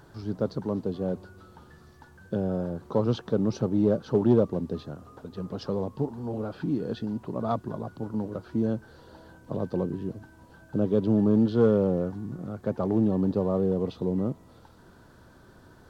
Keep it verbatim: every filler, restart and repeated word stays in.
La societat s'ha plantejat eh, coses que no s'hauria de plantejar. Per exemple, això de la pornografia, és intolerable, la pornografia a la televisió. En aquests moments, eh, a Catalunya, almenys a l'àrea de Barcelona,